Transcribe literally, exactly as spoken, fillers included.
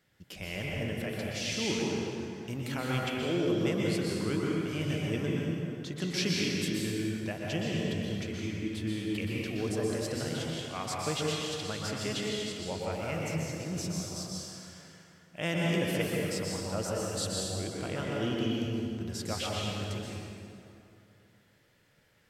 He can, and in fact he should, encourage all the members of the group, men and women, to contribute to that journey, to contribute to getting towards that destination, to ask questions, to make suggestions, to offer answers and insights. And in effect, when someone does that in a small group, they are leading the discussion in particular.